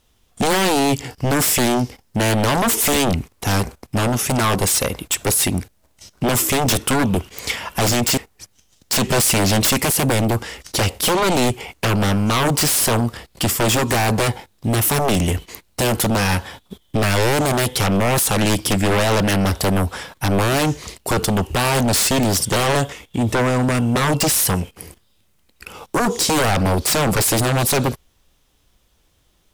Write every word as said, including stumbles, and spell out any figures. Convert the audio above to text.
E aí, no fim, né, não no fim, tá? Não no final da série, tipo assim, no fim de tudo, a gente, tipo assim, a gente fica sabendo que aquilo ali é uma maldição que foi jogada na família. Tanto na, na Ana, né, que é a moça ali que viu ela, né, matando a mãe, quanto no pai, nos filhos dela. Então é uma maldição. O que é a maldição? Vocês não vão saber